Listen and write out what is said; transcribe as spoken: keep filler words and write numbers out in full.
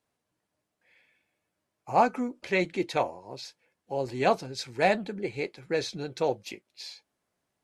Our group played guitars while the others randomly hit resonant objects.